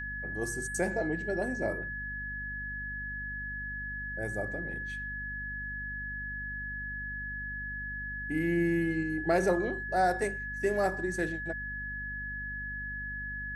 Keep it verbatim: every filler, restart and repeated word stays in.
Você certamente vai dar risada. Exatamente. E mais algum? Ah, tem, tem uma atriz, Regina